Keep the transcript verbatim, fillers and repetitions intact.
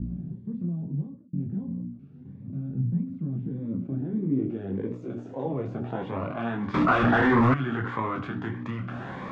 First of all, welcome, Nico. Uh, thanks, Roger, for having me again. It's, it's always a pleasure, and I, I really look forward to dig deep